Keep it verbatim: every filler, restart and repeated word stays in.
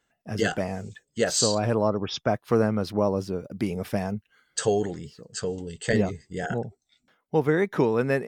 as yeah. a band. Yes. So I had a lot of respect for them as well as a, being a fan. Totally. So, totally. Can yeah. you? Yeah. Well, well, very cool. And then